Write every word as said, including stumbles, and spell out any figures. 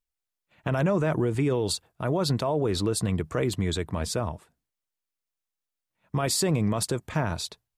And I know that reveals I wasn't always listening to praise music myself. My singing must have passed,